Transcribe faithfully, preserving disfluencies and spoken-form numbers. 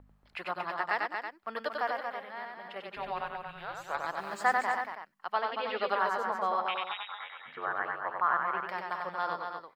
juga mengatakan menutup karir dengan menjadi juara dunia sangat mengesankan. Apalagi dia juga berhasil membawa juara Copa America tahun lalu.